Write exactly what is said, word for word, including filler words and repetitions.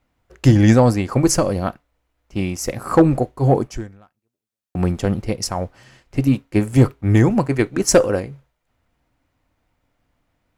kỳ lý do gì không biết sợ chẳng hạn, thì sẽ không có cơ hội truyền lại của mình cho những thế hệ sau. Thế thì cái việc nếu mà cái việc biết sợ đấy